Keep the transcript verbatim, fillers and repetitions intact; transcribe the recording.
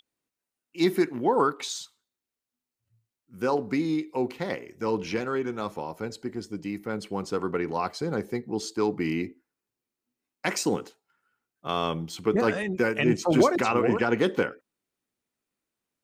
if it works, they'll be okay. They'll generate enough offense because the defense, once everybody locks in, I think will still be excellent. Um, so, but yeah, like and, that, and it's just got to, you got to get there.